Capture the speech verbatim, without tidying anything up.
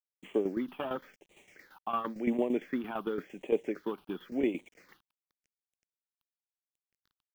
for retest. Um, we want to see how those statistics look this week.